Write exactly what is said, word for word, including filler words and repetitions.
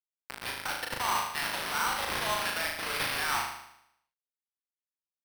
at the top and allow the flow of evacuate out.